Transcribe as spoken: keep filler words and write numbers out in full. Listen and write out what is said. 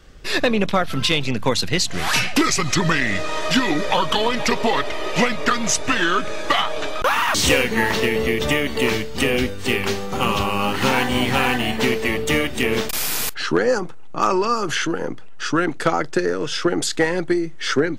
I mean, apart from changing the course of history. Listen to me! You are going to put Lincoln's beard back! Sugar do do do do do do. Aw, honey, honey, do do do do. Shrimp? I love shrimp. Shrimp cocktail, shrimp scampi, shrimp